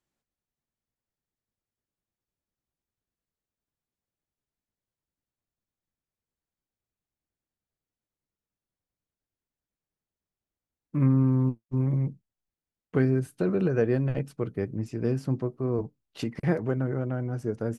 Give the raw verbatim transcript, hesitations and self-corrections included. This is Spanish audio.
Mm, mm, pues tal vez le daría next porque mi ciudad es un poco chica. Bueno, vivo no en una ciudad